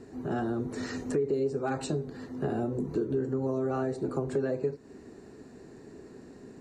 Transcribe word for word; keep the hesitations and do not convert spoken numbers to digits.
Um, three days of action. Um, there's no other rallies in the country like it.